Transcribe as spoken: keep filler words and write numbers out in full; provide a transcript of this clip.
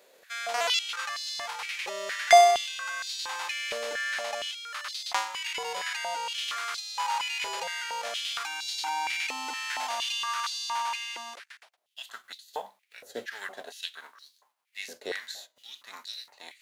After Pitfall, let's switch over to the second group. These games, booting directly